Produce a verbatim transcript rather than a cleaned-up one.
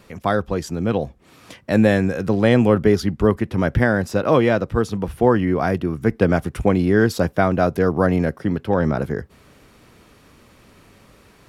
fireplace in the middle. And then the landlord basically broke it to my parents that, oh, yeah, the person before you, I had to evict them after twenty years. So I found out they're running a crematorium out of here.